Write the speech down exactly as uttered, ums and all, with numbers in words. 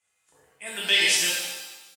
And the biggest